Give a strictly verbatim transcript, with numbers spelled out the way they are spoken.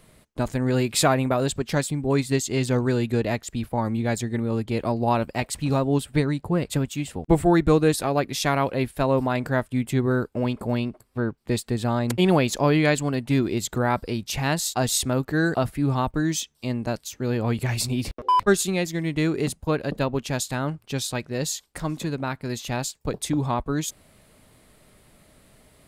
Nothing really exciting about this, but trust me, boys, this is a really good X P farm. You guys are going to be able to get a lot of X P levels very quick, so it's useful. Before we build this, I'd like to shout out a fellow Minecraft YouTuber, Oink Oink, for this design. Anyways, all you guys want to do is grab a chest, a smoker, a few hoppers, and that's really all you guys need. First thing you guys are going to do is put a double chest down, just like this. Come to the back of this chest, put two hoppers.